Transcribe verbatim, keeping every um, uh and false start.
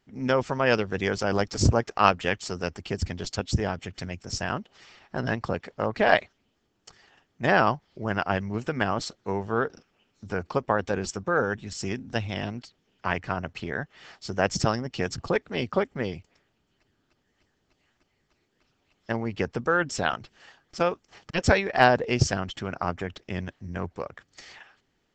know from my other videos, I like to select object so that the kids can just touch the object to make the sound, and then click OK. Now, when I move the mouse over the clip art that is the bird, you see the hand icon appear. So that's telling the kids, click me, click me. And we get the bird sound. So that's how you add a sound to an object in Notebook.